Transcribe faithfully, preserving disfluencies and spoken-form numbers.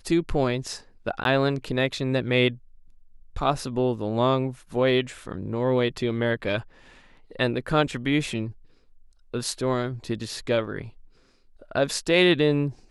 two points, the island connection that made possible the long voyage from Norway to America, and the contribution of Storm to discovery. I've stated in